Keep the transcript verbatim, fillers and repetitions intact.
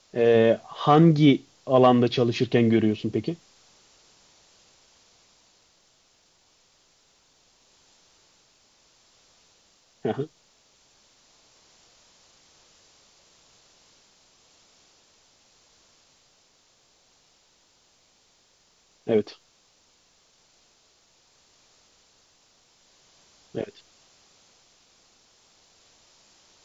Ee, hangi alanda çalışırken görüyorsun peki? Hı hı. Evet. Evet.